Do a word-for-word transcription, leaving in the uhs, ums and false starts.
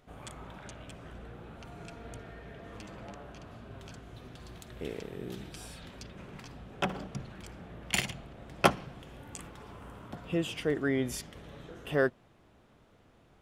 is his trait reads character